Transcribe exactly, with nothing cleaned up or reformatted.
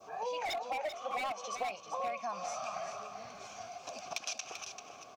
He comes right up to the boss. Just wait. Here he comes.